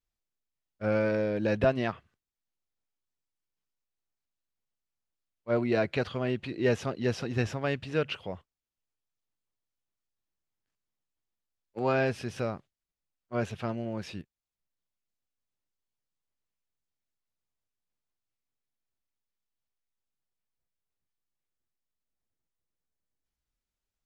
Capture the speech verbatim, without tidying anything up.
Euh, la dernière. Ouais, oui, il y a quatre-vingts épisodes. Il y a cent il y a cent il y a cent vingt épisodes, je crois. Ouais, c'est ça. Ouais, ça fait un moment aussi.